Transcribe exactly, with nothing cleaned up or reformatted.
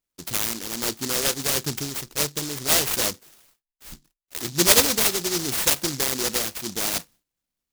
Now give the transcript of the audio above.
the time, and I'm like, you know what, we gotta continue to support them as well. So, the Nutty Guys, I think, is the second band we ever actually brought up